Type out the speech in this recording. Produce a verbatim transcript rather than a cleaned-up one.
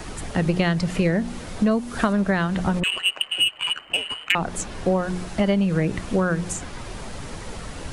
I began to fear no common ground on thoughts, or, at any rate, words.